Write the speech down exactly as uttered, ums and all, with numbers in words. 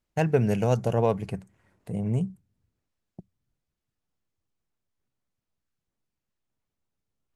كلب من اللي هو اتدربه قبل كده، فاهمني؟